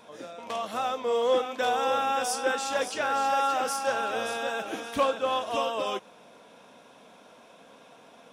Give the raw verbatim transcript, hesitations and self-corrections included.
با همون دست شکسته تو دعا